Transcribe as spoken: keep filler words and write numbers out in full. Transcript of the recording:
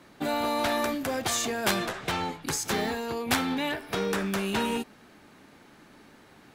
Long, but sure, you still